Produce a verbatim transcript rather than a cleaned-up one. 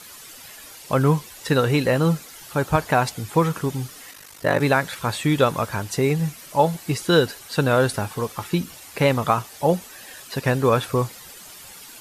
Og nu til noget helt andet, for i podcasten Fotoklubben, der er vi langt fra sygdom og karantæne, og i stedet så nørdes der fotografi, kamera, og så kan du også få